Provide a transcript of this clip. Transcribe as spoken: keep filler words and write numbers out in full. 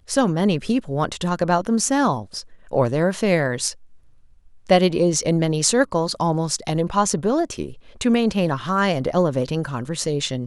So many people want to talk about themselves or their affairs that it is in many circles almost an impossibility to maintain a high and elevating conversation.